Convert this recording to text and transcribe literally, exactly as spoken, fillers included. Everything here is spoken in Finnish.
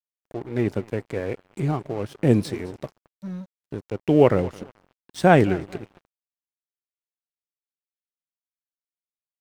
kun niitä tekee ihan kuin olisi ensi-ilta. Mm. Että tuoreus säilyykin.